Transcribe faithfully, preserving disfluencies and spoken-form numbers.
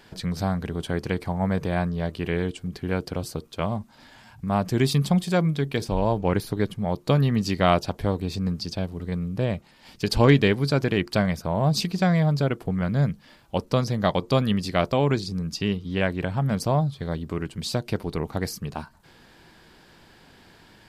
증상 그리고 저희들의 경험에 대한 이야기를 좀 들려드렸었죠. 아마 들으신 청취자분들께서 머릿속에 좀 어떤 이미지가 잡혀 계시는지 잘 모르겠는데 이제 저희 내부자들의 입장에서 식이장애 환자를 보면은 어떤 생각, 어떤 이미지가 떠오르시는지 이야기를 하면서 제가 이 부를 좀 시작해 보도록 하겠습니다.